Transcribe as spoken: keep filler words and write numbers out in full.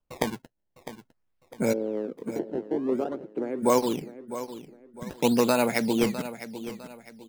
آه، الفندق ده انا كنت بحبه قوي. الفندق ده انا بحبه جدا.